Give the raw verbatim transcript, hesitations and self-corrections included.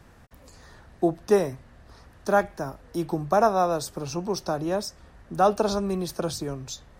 Obté, tracta i compara dades pressupostàries d'altres administracions.